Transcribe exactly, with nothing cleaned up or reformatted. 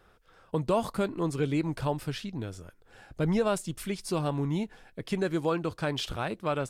Und doch könnten unsere Leben kaum verschiedener sein. Bei mir war es die Pflicht zur Harmonie. Kinder, wir wollen doch keinen Streit, war das